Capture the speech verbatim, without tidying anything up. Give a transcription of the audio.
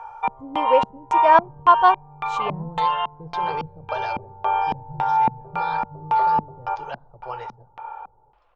Do you wish me to go, Papa? She asked. Es una vieja palabra y aparece en la más vieja literatura japonesa.